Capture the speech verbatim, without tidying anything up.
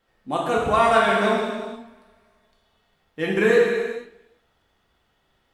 மக்கள் போராட வேண்டும் என்று